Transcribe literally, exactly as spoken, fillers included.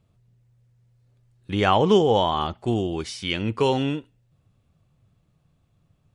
寥落古行宫。